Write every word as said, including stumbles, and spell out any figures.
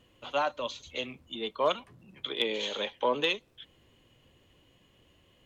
los datos en IDECON, eh, responde